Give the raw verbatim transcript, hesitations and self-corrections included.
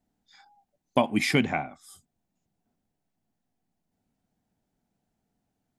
but we should have.